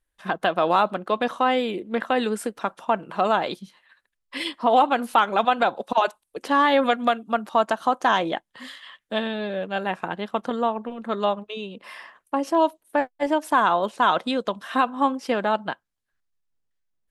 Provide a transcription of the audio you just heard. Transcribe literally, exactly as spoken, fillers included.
ค่ะแต่แบบว่ามันก็ไม่ค่อยไม่ค่อยรู้สึกพักผ่อนเท่าไหร่เพราะว่ามันฟังแล้วมันแบบพอใช่มันมันมันพอจะเข้าใจอ่ะเออนั่นแหละค่ะที่เขาทดลองนู่นทดลองนี่ไปชอบไปชอบสาวสาวที่อยู่ตรงข้ามห้องเชลดอนอ่ะ